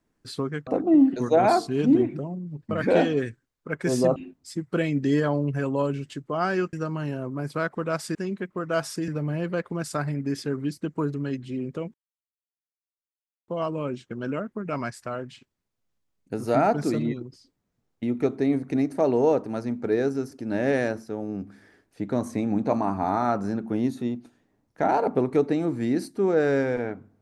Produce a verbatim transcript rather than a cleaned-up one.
Pessoa que Exatamente. acordou Exato. cedo, Ih, então, para que, para que se, Exato. se prender a um relógio tipo, ah, eu da manhã, mas vai acordar cedo, tem que acordar às seis da manhã e vai começar a render serviço depois do meio-dia. Então, qual a lógica? É melhor acordar mais tarde. Eu fico Exato. pensando E, nisso. e o que eu tenho, que nem tu falou, tem umas empresas que, né, são, ficam assim, muito amarradas ainda com isso. E, cara, pelo que eu tenho visto, é.